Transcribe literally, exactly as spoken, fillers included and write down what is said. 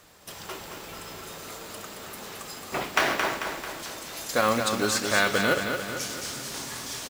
Down to this cabinet.